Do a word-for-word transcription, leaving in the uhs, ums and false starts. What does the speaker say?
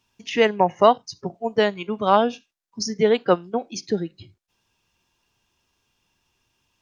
suffisamment forte pour condamner l'ouvrage considéré comme non historique.